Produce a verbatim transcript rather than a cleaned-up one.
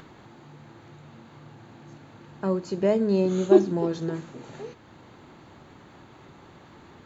а у тебя не невозможно